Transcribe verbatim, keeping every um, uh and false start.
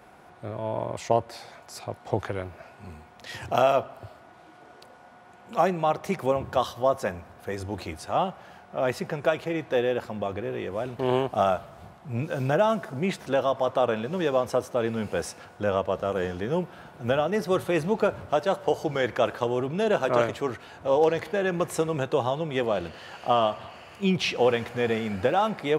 շատ փոքր են։ Այն մարդիկ, որոնք կախված են Facebook-ից, հա, այսինքն կայքերի տերերը, խմբագրերը եւ այլն, նրանք միշտ լեղապատառ են լինում եւ անցած տարի նույնպես լեղապատառ են լինում նրանից, որ Facebook-ը հաճախ փոխում է իր կարգավորումները, հաճախ ինչ-որ օրենքներ է մտցնում, հետո հանում եւ այլն։ Ինչ օրենքներ էին դրանք եւ